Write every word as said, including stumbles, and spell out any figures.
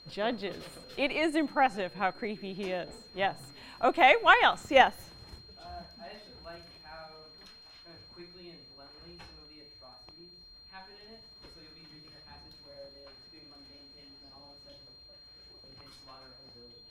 Judges. It is impressive how creepy he is. Yes. Okay, why else? Yes. Uh, I actually like how kind of quickly and bluntly some of the atrocities happen in it. So you'll be reading a passage where they're doing mundane things, and then all of a sudden they slaughter a whole village.